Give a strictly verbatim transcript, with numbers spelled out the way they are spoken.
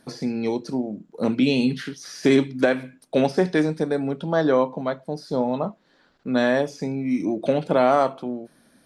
assim, em outro ambiente, você deve com certeza entender muito melhor como é que funciona, né, assim, o contrato,